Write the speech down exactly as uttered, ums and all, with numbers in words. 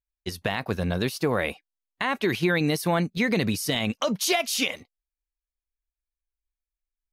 is back with another story. After hearing this one, you're going to be saying, "Objection!"